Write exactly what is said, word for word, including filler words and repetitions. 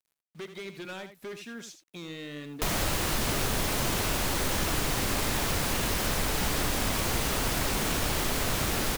Big game tonight, Fishers and...